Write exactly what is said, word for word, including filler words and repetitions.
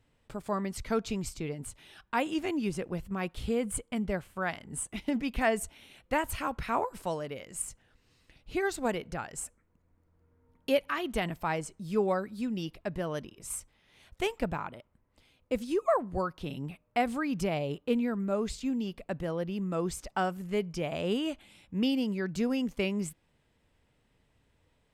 performance coaching students. I even use it with my kids and their friends because that's how powerful it is. Here's what it does. It identifies your unique abilities. Think about it. If you are working every day in your most unique ability most of the day, meaning you're doing things